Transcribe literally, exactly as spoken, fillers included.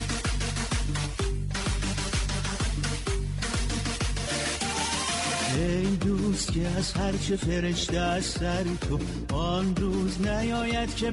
ای دوست که از هرچه فرشته از سر تو آن روز نیاید که